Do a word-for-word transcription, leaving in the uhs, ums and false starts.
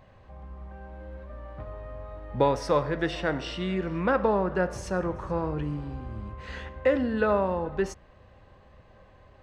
با صاحب شمشیر مبادت سر و کاری الا به